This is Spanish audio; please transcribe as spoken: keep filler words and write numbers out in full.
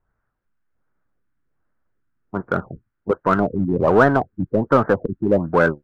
Entonces le pone y la buena y entonces él sí la envuelve.